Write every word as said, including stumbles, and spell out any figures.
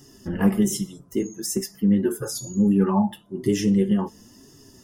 L'agressivité peut s'exprimer de façon non violente ou dégénérer en